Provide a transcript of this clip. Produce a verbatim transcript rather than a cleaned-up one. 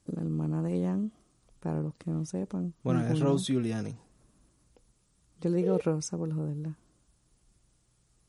La hermana de Jan, para los que no sepan. Bueno, es Rose Giuliani. Yo le digo Rosa por joderla.